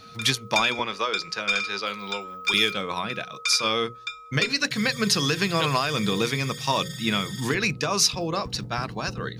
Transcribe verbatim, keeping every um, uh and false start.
just buy one of those and turn it into his own little weirdo hideout. So maybe the commitment to living on an island or living in the pod, you know, really does hold up to bad weather even.